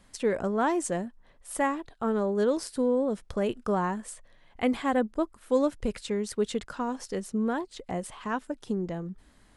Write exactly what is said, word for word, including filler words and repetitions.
Sister Eliza sat on a little stool of plate glass and had a book full of pictures which had cost as much as half a kingdom.